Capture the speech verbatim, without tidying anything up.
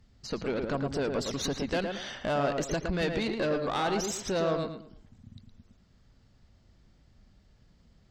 სოფრივად გამოძევებას რუსეთიდან ეს საქმეები არის